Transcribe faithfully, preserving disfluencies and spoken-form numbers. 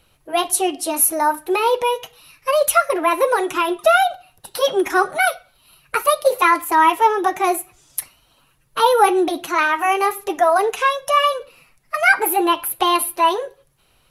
Richard just loved my book, and he took it with him on countdown to keep him company. I think he felt sorry for him because I wouldn't be clever enough to go on countdown, and that was the next best thing.